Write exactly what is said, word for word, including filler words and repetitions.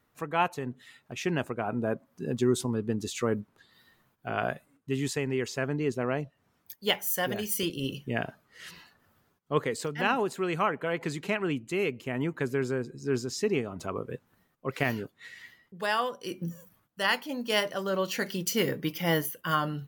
forgotten, I shouldn't have forgotten that Jerusalem had been destroyed. Uh, did you say in the year seventy? Is that right? Yes, seventy yeah. C E. Yeah. Okay, so and now it's really hard, right? Because you can't really dig, can you? Because there's a there's a city on top of it, or can you? Well, it, that can get a little tricky too, because um,